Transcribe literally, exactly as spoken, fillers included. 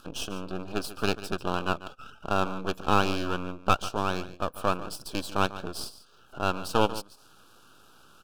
mentioned in his predicted lineup, um, with Ayew and Batshuayi up front as the two strikers. Um, so obviously